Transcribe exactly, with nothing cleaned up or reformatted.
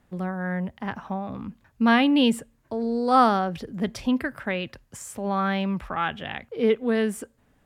learn at home. My niece loved the Tinker Crate slime project. It was